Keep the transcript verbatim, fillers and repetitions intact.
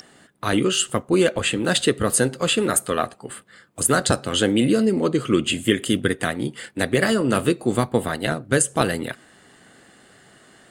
A już wapuje osiemnaście procent osiemnastolatków. Oznacza to, że miliony młodych ludzi w Wielkiej Brytanii nabierają nawyku wapowania bez palenia.